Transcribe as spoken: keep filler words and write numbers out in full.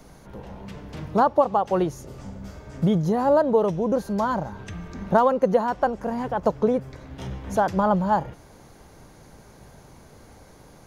Lapor Pak Polisi, di Jalan Borobudur Semarang, rawan kejahatan kreak atau klit saat malam hari.